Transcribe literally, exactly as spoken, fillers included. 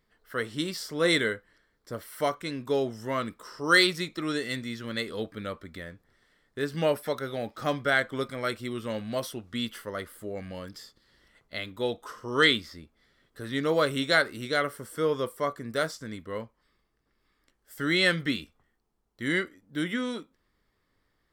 for Heath Slater to fucking go run crazy through the indies when they open up again. This motherfucker gonna come back looking like he was on Muscle Beach for like four months and go crazy. Cause you know what? He got he gotta fulfill the fucking destiny, bro. three M B. Do you do you